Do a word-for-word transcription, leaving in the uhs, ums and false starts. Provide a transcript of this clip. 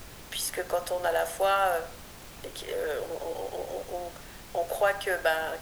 puisque quand on a la foi, euh, et on, on, on, on croit que, ben,